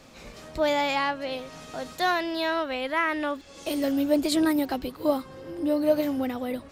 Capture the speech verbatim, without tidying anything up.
Puede haber otoño, verano. El dos mil veinte es un año capicúa. Yo creo que es un buen agüero.